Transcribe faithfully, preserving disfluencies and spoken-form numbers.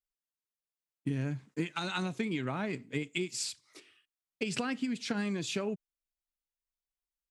Yeah, it, and, and I think you're right. It, it's it's like he was trying to show